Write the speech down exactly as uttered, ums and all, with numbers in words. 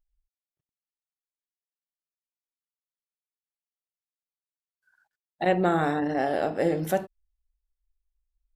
Eh, ma eh, eh, infatti